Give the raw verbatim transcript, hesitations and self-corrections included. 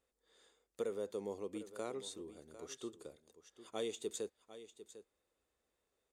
Prvé to mohlo být Karlsruhe nebo Stuttgart. A ještě před... A ještě před